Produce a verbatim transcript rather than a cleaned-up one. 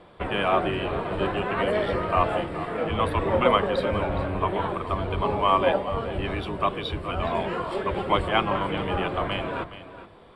Che ha di, di, di ottenere risultati. Il nostro problema è che essendo un lavoro prettamente manuale i risultati si vedono dopo qualche anno, non immediatamente.